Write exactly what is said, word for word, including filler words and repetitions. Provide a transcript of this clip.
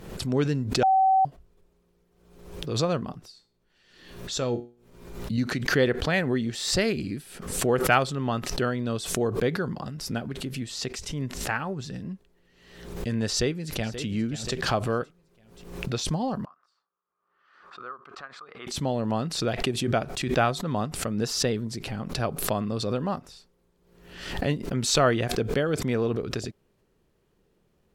It's more than double those other months. So you could create a plan where you save four thousand dollars a month during those four bigger months, and that would give you sixteen thousand dollars in the savings account savings to use account to cover the smaller months. So there were potentially eight smaller months, so that gives you about two thousand dollars a month from this savings account to help fund those other months. And I'm sorry, you have to bear with me a little bit with this.